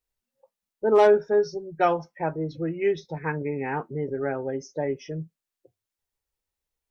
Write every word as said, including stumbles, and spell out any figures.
The loafers and golf caddies were used to hanging out near the railway station.